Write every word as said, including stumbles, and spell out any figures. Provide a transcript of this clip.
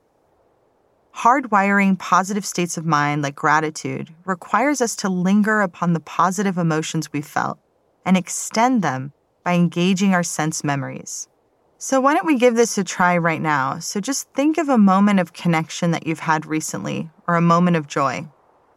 Hardwiring positive states of mind like gratitude requires us to linger upon the positive emotions we felt and extend them by engaging our sense memories. So why don't we give this a try right now? So just think of a moment of connection that you've had recently or a moment of joy.